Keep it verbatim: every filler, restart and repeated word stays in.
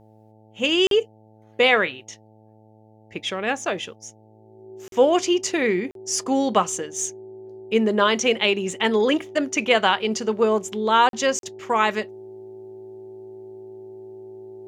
He buried, picture on our socials, forty-two school buses in the nineteen eighties and linked them together into the world's largest private